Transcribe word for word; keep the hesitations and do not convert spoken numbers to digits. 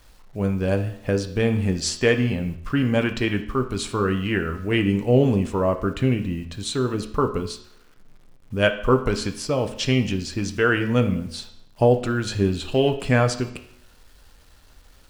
when that has been his steady and premeditated purpose for a year, waiting only for opportunity to serve his purpose, that purpose itself changes his very lineaments, alters his whole cast of